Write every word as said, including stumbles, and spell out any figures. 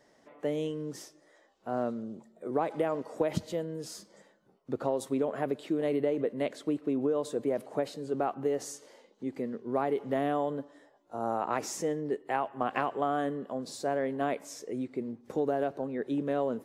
things, um, write down questions, because we don't have a Q and A today, but next week we will. So if you have questions about this, you can write it down. Uh, I send out my outline on Saturday nights. You can pull that up on your email and